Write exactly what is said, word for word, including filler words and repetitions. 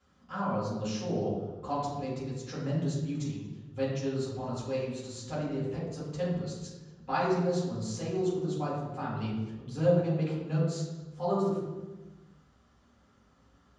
Hours on the shore, contemplating its tremendous beauty, ventures upon its waves to study the effects of tempests, buys a vessel and sails with his wife and family, observing and making notes, follows the